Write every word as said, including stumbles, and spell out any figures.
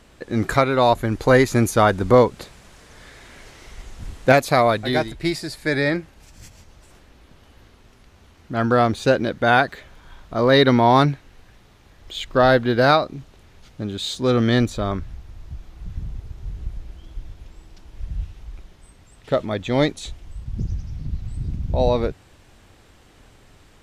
and cut it off in place inside the boat. That's how I do. I got the pieces fit in. Remember, I'm setting it back. I laid them on, scribed it out, and just slid them in some. Cut my joints, all of it.